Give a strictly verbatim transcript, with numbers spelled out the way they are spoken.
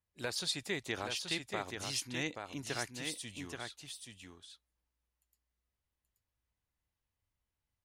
La société a été rachetée par Disney Interactive Studios.